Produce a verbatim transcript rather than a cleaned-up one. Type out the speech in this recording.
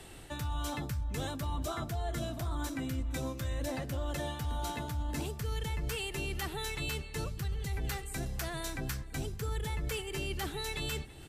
मैं बाबा बरवानी तू मेरे दौरे मैं गोरा तेरी रहनी तू मन न सका मैं गोरा तेरी रहनी